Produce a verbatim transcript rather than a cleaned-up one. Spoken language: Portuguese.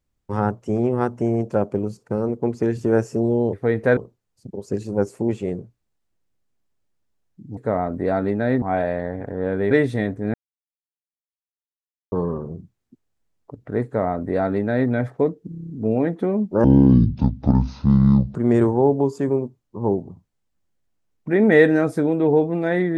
o ratinho, o ratinho entrar pelos canos como se eles estivessem no, Foi como se eles estivessem fugindo. interligado. E ali, né? É, é inteligente, né? Hum. Complicado. E ali, né? Nós ficou muito. Eita, preferiu. Primeiro roubo ou segundo roubo? Primeiro, né? O segundo roubo, né?